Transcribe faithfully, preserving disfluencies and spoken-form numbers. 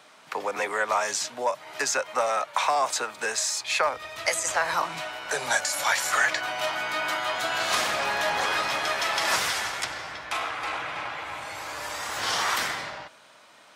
But when they realise what is at the heart of this show. This is our home. Then let's fight for it.